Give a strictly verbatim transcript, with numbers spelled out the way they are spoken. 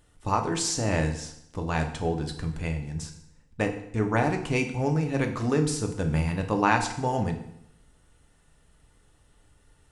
Father says, the lad told his companions, that Eradicate only had a glimpse of the man at the last moment.